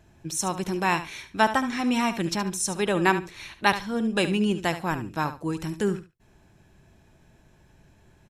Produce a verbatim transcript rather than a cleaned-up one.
so với tháng ba và tăng hai mươi hai phần trăm so với đầu năm, đạt hơn bảy mươi nghìn tài khoản vào cuối tháng tư.